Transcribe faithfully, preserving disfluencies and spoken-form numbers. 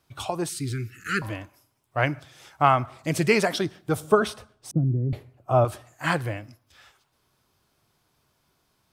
We call this season Advent, right? Um, and today is actually the first Sunday of Advent.